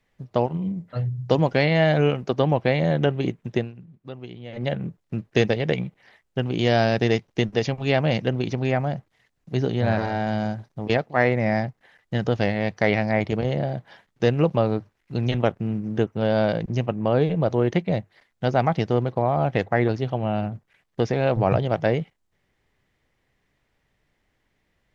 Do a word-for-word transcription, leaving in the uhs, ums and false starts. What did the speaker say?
tốn Vâng. tốn một cái tốn tốn một cái đơn vị tiền đơn vị nhận tiền tệ nhất định, đơn vị ờ, tiền tệ tiền tệ trong game ấy, đơn vị trong game ấy, ví dụ như À, là vé quay nè, nên là tôi phải cày hàng ngày thì mới ờ, đến lúc mà nhân vật được ờ, nhân vật mới mà tôi thích này nó ra mắt thì tôi mới có thể quay được, chứ không là tôi sẽ bỏ lỡ nhân vật đấy.